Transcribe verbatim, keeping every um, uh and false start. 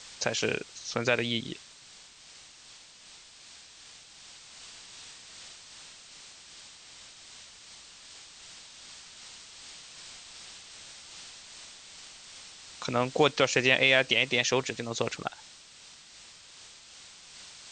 才是存在的意义。可能过一段时间 A I 点一点手指就能做出来。